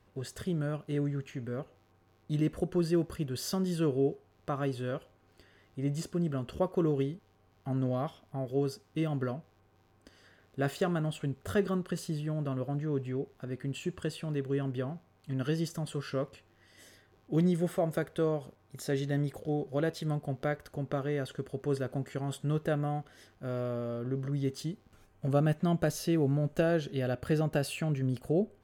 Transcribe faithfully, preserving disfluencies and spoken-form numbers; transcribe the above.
aux streamers et aux youtubeurs. Il est proposé au prix de cent dix euros par Razer. Il est disponible en trois coloris, en noir, en rose et en blanc. La firme annonce une très grande précision dans le rendu audio avec une suppression des bruits ambiants, une résistance au choc. Au niveau form factor, il s'agit d'un micro relativement compact comparé à ce que propose la concurrence, notamment euh, le Blue Yeti. On va maintenant passer au montage et à la présentation du micro.